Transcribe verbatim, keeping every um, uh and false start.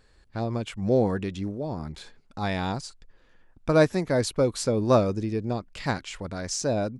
"How much more did you want?" I asked, but I think I spoke so low that he did not catch what I said.